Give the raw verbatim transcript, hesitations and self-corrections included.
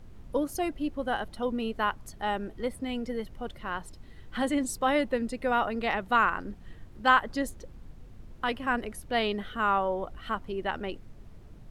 Also, people that have told me that um, listening to this podcast has inspired them to go out and get a van. That just, I can't explain how happy that make,